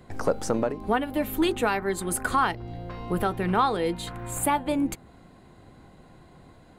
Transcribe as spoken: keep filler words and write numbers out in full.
clip somebody. One of their fleet drivers was caught, without their knowledge, seven